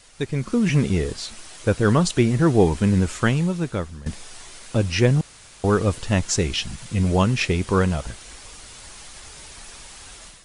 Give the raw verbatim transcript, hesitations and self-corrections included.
The conclusion is that there must be interwoven in the frame of the government a general power of taxation in one shape or another.